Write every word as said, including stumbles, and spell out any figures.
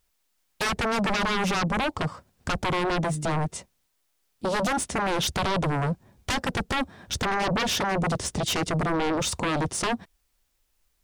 Это не говоря уже об уроках, которые надо сделать. Единственное, что радовало, так это то, что меня больше не будет встречать угрюмое мужское лицо